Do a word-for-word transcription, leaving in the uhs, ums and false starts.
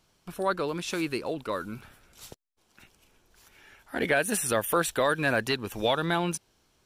Before I go, let me show you the old garden. Alrighty guys, this is our first garden that I did with watermelons.